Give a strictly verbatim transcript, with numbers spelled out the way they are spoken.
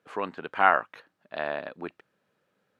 front of the park uh, with